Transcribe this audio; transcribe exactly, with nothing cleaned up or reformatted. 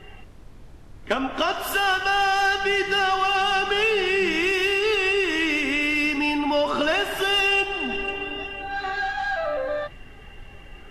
كم قد سما بدوامه من مخلص